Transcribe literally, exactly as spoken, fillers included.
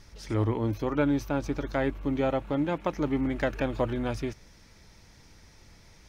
Seluruh unsur dan instansi terkait pun diharapkan dapat lebih meningkatkan koordinasi